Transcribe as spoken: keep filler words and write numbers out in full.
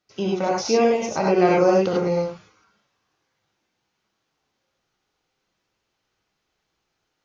infracciones a lo largo del torneo.